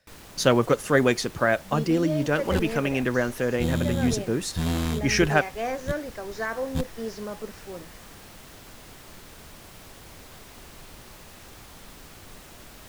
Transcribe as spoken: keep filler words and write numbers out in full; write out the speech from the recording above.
So we've got three weeks of prep. Ideally, you don't want to be coming into round thirteen having to use a boost. You should have...